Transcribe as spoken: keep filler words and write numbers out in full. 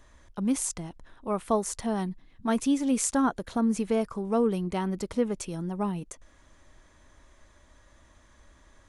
A misstep or a false turn might easily start the clumsy vehicle rolling down the declivity on the right.